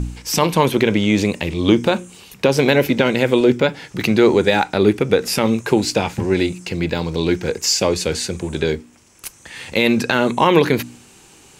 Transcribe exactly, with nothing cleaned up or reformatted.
Sometimes we're going to be using a looper. Doesn't matter if you don't have a looper, we can do it without a looper, but some cool stuff really can be done with a looper. It's so, so simple to do. And um, I'm looking